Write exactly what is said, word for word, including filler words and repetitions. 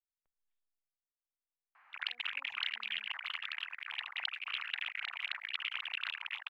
Послушайте меня.